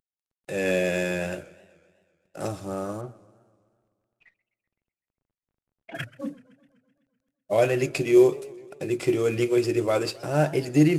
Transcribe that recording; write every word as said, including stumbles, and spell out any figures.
É. Aham. Olha, ele criou ele criou línguas derivadas. Ah, ele